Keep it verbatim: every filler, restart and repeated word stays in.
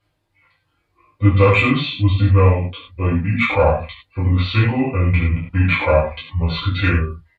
The Duchess was developed by Beechcroft from the single-engined Beechcroft Musketeer.